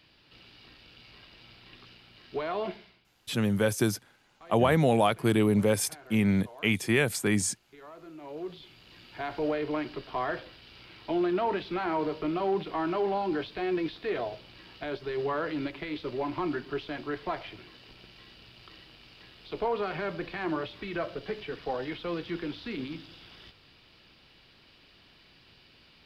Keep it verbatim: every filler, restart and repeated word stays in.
Well, investors are way more likely to invest in E T Fs. These here are the nodes, half a wavelength apart. Only notice now that the nodes are no longer standing still as they were in the case of one hundred percent reflection. Suppose I have the camera speed up the picture for you so that you can see